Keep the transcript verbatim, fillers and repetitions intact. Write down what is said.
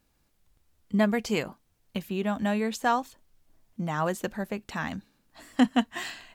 Number two, if you don't know yourself, now is the perfect time.